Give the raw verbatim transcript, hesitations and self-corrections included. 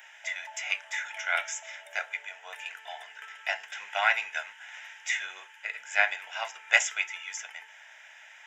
to take two drugs that we've been working on and combining them to examine how's the best way to use them in